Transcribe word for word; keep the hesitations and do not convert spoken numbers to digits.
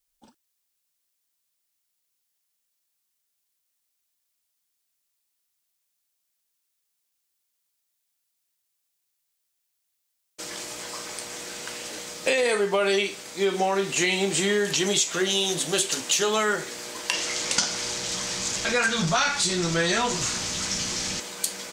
Hey everybody, good morning. James here, Jimmy Screens, Mister Chiller. I got a new box in the mail.